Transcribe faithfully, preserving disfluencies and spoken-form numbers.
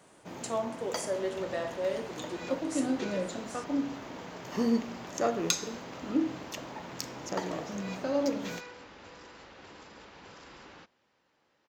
Tom thought so little about her that he did not see the difference. 짜증 있어? 응? 짜증 없어.